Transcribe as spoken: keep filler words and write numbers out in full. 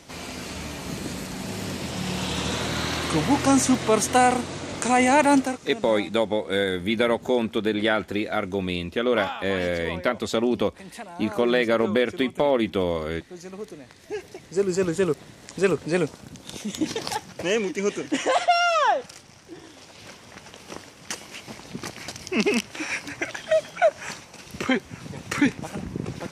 Bukan superstar e poi dopo eh, vi darò conto degli altri argomenti. Allora eh, intanto saluto il collega Roberto Ippolito. Zelu zelu zelu zelu zelu. Ne muti hutun.